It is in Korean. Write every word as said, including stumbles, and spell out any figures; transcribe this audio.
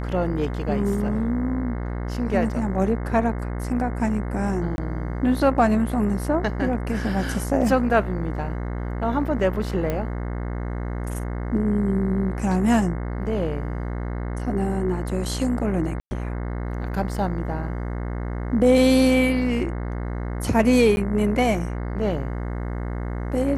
그런 얘기가 있어요. 음, 신기하죠? 그냥 머리카락 생각하니까 음. 눈썹 아니면 속눈썹? 이렇게 해서 맞췄어요. 정답입니다. 그럼 한번 내보실래요? 음, 그러면 네, 저는 아주 쉬운 걸로 낼게요. 감사합니다. 내일 자리에 있는데 네, 매일